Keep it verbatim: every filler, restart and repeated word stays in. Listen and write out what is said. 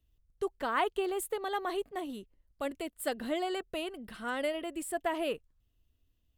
तू काय केलेस ते मला माहीत नाही, पण ते चघळलेले पेन घाणेरडे दिसत आहे.